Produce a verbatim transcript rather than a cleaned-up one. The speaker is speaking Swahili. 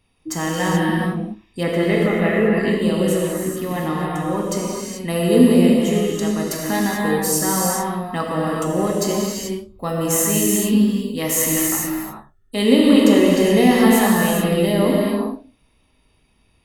mtaalamu yataletwa karibu ili yaweze kufikiwa na watu wote, na elimu ya juu itapatikana kwa usawa na kwa watu wote kwa misingi ya sifa. Elimu itarejelea hasa maendeleo